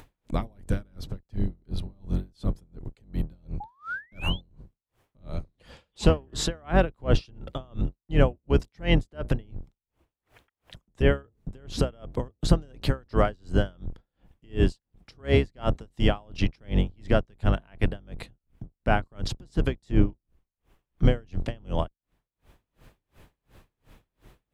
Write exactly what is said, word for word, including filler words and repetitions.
I like that aspect too as well, that it's something that can be done at home. Uh, so, Sarah, I had a question. Um, you know, with Trey and Stephanie, their their setup, or something that characterizes them, is Trey's got the theology training. He's got the kind of academic background specific to marriage and family life.